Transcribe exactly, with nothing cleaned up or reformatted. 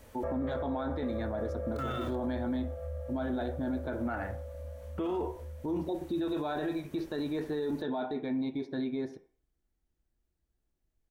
तो mummy papa मानते नहीं है हमारे सपनों को, जो हमें हमें हमारी लाइफ में हमें करना है। तो उन सब चीज़ों के बारे में कि किस तरीके से उनसे बातें करनी है, किस तरीके से